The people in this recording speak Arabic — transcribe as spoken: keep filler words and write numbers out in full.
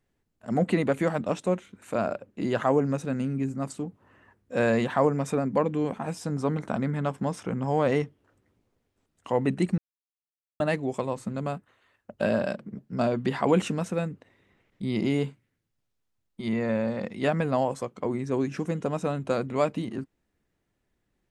ممكن يبقى في واحد اشطر فيحاول مثلا ينجز نفسه. آه، يحاول مثلا برضو، حاسس ان نظام التعليم هنا في مصر ان هو ايه، هو بيديك منهج وخلاص، انما آه، ما بيحاولش مثلا ي ايه ي- يعمل نواقصك او يزود. شوف انت مثلا، انت دلوقتي